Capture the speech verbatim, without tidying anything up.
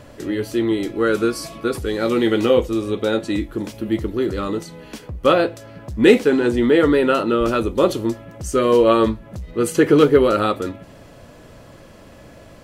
You'll see me wear this this thing. I don't even know if this is a Banshee, to be completely honest. But Nathan, as you may or may not know, has a bunch of them. So um, let's take a look at what happened.